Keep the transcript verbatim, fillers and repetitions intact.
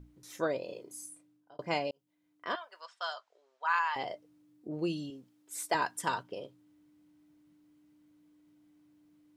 friends. Okay? I don't give a fuck why we stop talking.